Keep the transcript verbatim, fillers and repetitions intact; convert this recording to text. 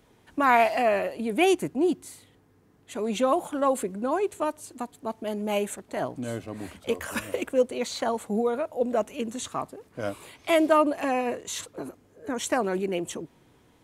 Maar uh, je weet het niet. Sowieso geloof ik nooit wat, wat, wat men mij vertelt. Nee, zo moet het ik, ook, ja. ik wil het eerst zelf horen om dat in te schatten. Ja. En dan, uh, nou, stel nou je neemt zo'n